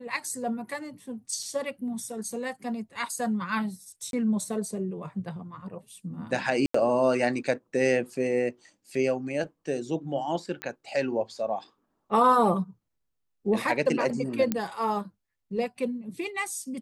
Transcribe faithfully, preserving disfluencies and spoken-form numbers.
بالعكس، لما كانت بتشترك مسلسلات كانت احسن معاها تشيل مسلسل لوحدها، ما اعرفش ده ما حقيقي. اه يعني كانت في في يوميات زوج معاصر كانت حلوة بصراحة. اه. وحتى الحاجات بعد القديمة كده دي. اه. لكن في ناس